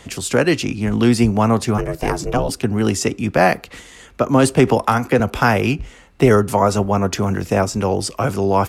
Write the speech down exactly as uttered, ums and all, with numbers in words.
strategy. You know, losing one or two hundred thousand dollars can really set you back. But most people aren't going to pay their advisor one or two hundred thousand dollars over the life